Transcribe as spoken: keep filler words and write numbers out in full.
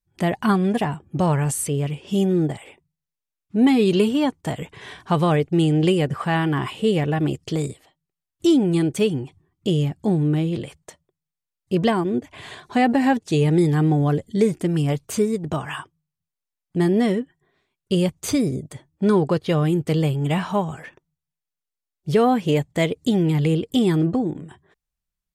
där andra bara ser hinder. Möjligheter har varit min ledstjärna hela mitt liv. Ingenting är omöjligt. Ibland har jag behövt ge mina mål lite mer tid bara. Men nu är tid något jag inte längre har. Jag heter Inga-Lill Enbom